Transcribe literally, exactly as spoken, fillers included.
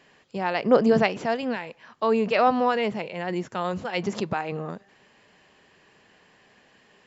ya like no he was like selling like oh you get one more then it's like another discount so I just keep buying lor